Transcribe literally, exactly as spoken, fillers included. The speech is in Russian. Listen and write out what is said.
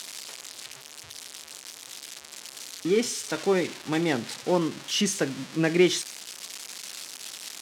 Есть такой момент, он чисто на греческом